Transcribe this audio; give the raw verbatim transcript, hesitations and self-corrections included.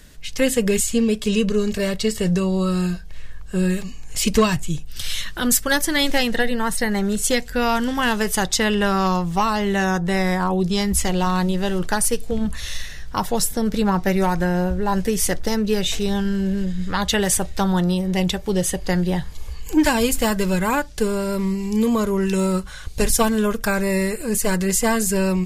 Și trebuie să găsim echilibru între aceste două uh, situații. Îmi spuneați înaintea intrării noastre în emisie că nu mai aveți acel uh, val de audiențe la nivelul casei cum a fost în prima perioadă, la întâi septembrie și în acele săptămâni de început de septembrie. Da, este adevărat. Numărul persoanelor care se adresează